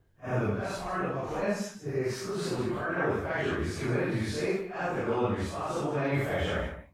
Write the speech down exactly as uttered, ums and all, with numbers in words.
And the best part of plants, they exclusively partner with factories committed to safe, ethical, and responsible manufacturing.